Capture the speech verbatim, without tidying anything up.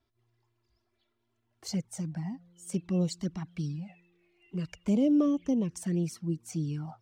Před sebe si položte papír, na kterém máte napsaný svůj cíl.